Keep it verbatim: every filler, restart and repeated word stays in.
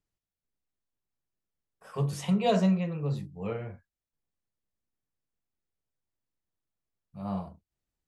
그것도 생겨야 생기는 거지, 뭘. 어.